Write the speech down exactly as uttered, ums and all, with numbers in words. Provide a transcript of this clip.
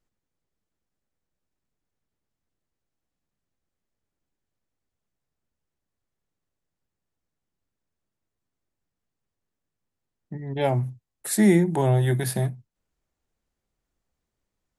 Ya. Sí, bueno, yo qué sé.